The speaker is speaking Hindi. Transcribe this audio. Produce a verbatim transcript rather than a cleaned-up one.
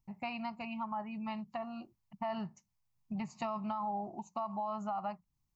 कहीं ना कहीं हमारी मेंटल हेल्थ डिस्टर्ब ना हो, उसका बहुत ज्यादा